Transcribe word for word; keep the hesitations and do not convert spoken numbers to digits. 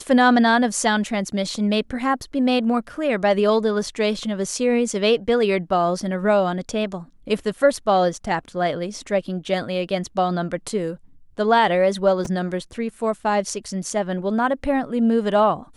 phenomenon of sound transmission may perhaps be made more clear by the old illustration of a series of eight billiard balls in a row on a table. If the first ball is tapped lightly, striking gently against ball number two, the latter, as well as numbers three, four, five, six, and seven, will not apparently move at all.